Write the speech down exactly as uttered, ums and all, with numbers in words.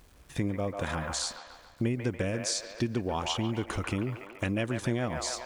Thing about the house. Made the beds, did the washing, the cooking, and everything else.